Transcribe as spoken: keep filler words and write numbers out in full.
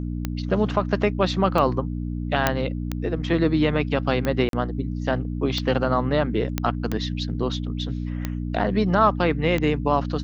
İşte mutfakta tek başıma kaldım. Yani dedim şöyle bir yemek yapayım edeyim. Hani bil- sen bu işlerden anlayan bir arkadaşımsın, dostumsun. Yani bir ne yapayım, ne edeyim bu hafta